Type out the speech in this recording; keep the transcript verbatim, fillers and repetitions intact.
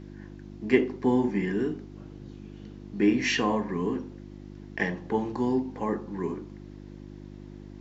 Gek Poh Ville Bayshore Road and Punggol Port Road